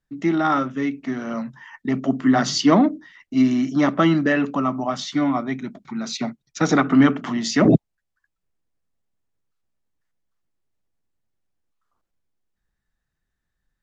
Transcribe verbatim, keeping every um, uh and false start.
était là avec euh, les populations et il n'y a pas une belle collaboration avec les populations. Ça, c'est la première proposition.